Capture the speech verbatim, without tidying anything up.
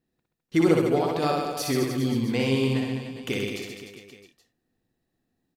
He would have walked up to the main gate.